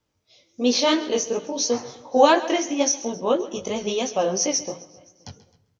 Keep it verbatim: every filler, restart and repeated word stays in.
Millán les propuso jugar tres días fútbol y tres días baloncesto.